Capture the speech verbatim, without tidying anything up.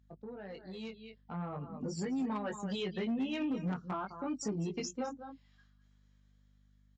которая и а, занималась веданием, знахарством, целительством.